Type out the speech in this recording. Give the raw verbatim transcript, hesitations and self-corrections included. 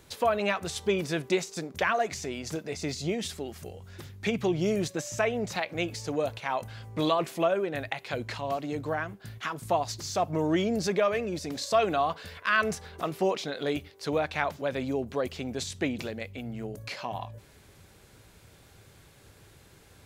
It's finding out the speeds of distant galaxies that this is useful for. People use the same techniques to work out blood flow in an echocardiogram, how fast submarines are going using sonar, and, unfortunately, to work out whether you're breaking the speed limit in your car.